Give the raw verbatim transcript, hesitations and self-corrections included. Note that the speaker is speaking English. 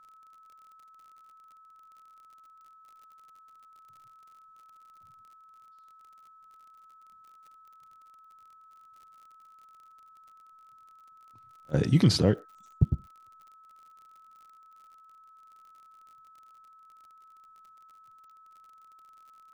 Uh, you can start.